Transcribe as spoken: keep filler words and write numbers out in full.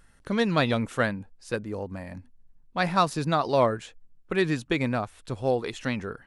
"Come in, my young friend," said the old man. "My house is not large, but it is big enough to hold a stranger."